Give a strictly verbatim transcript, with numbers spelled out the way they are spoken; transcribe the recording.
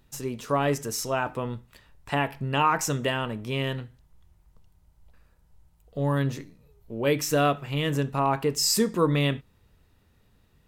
He tries to slap him. Pac knocks him down again. Orange wakes up, hands in pockets. Superman